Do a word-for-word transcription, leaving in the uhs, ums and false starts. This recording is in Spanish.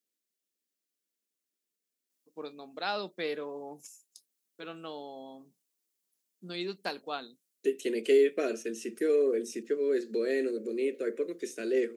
por nombrado, pero, pero no, no he ido tal cual. Tiene que ir, parce, el sitio, el sitio es bueno, es bonito, hay por lo que está lejos.